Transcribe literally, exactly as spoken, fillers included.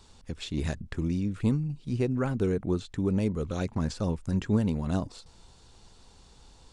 If she had to leave him, he had rather it was to a neighbor like myself than to anyone else.